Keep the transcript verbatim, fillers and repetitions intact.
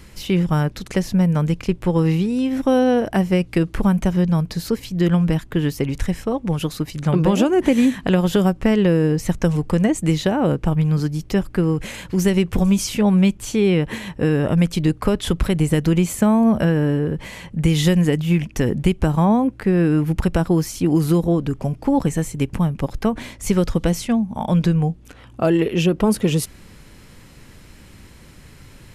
Suivre toute la semaine dans Des clés pour vivre avec pour intervenante Sophie de Lambert que je salue très fort. Bonjour Sophie de Lambert. Bonjour Nathalie. Alors je rappelle, euh, certains vous connaissent déjà euh, parmi nos auditeurs que vous, vous avez pour mission métier, euh, un métier de coach auprès des adolescents, euh, des jeunes adultes, des parents, que vous préparez aussi aux oraux de concours et ça c'est des points importants. C'est votre passion en deux mots. Je pense que je suis